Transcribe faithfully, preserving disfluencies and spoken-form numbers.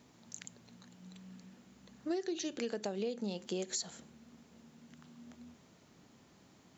выключи приготовление кексов